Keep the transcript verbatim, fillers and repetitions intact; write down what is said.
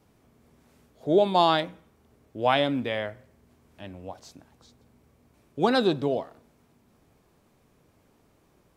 Who am I, why I'm there, and what's next? When at the door,